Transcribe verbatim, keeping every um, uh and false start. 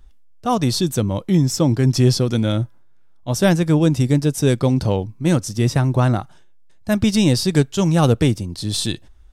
到底是怎么运送跟接收的呢？哦，虽然这个问题跟这次的公投没有直接相关啦，但毕竟也是个重要的背景知识。